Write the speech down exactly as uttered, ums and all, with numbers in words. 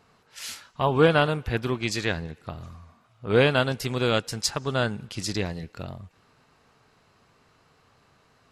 아, 왜 나는 베드로 기질이 아닐까? 왜 나는 디모데 같은 차분한 기질이 아닐까?